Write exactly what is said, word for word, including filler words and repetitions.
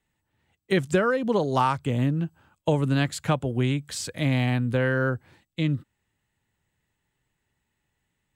if they're able to lock in over the next couple weeks and they're in